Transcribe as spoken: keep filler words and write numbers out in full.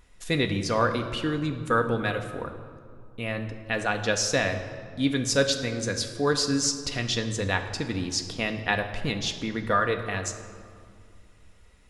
Affinities are a purely verbal metaphor, and, as I just said, even such things as forces, tensions, and activities can, at a pinch, be regarded as